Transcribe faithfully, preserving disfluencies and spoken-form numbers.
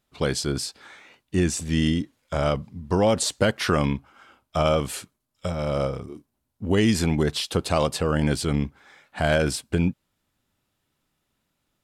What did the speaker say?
places is the uh, broad spectrum of uh, ways in which totalitarianism has been